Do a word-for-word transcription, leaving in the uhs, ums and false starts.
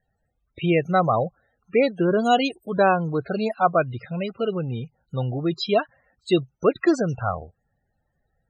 भियेटनामाव बे दोरोङारि उदां बोथोरनि आबाद दिखांनाय फोरबोनि नंगुबैथिया जोबोद गोजोनथाव।